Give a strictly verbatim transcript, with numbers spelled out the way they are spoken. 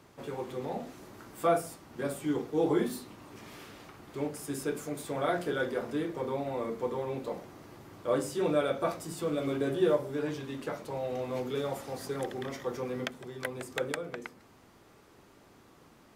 L'Empire ottoman, face bien sûr aux Russes. Donc c'est cette fonction-là qu'elle a gardée pendant, euh, pendant longtemps. Alors ici on a la partition de la Moldavie. Alors vous verrez, j'ai des cartes en, en anglais, en français, en roumain, je crois que j'en ai même trouvé une en espagnol. Mais